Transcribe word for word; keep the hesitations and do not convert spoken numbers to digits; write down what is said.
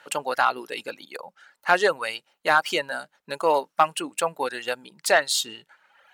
中国大陆的一个理由。他认为鸦片呢能够帮助中国的人民暂时